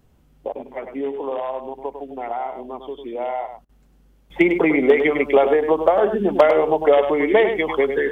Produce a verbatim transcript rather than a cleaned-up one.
el Partido Colorado no propugnará una sociedad sin privilegios ni clase explotada, y sin embargo hemos creado privilegios, gente